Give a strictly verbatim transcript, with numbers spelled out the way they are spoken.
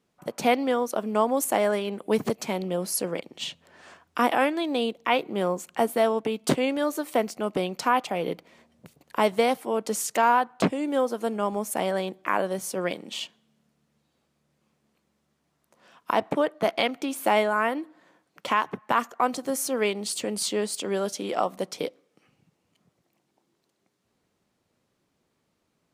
the ten mils of normal saline with the ten mil syringe. I only need eight mils as there will be two mils of fentanyl being titrated. I therefore discard two mils of the normal saline out of the syringe. I put the empty saline cap back onto the syringe to ensure sterility of the tip.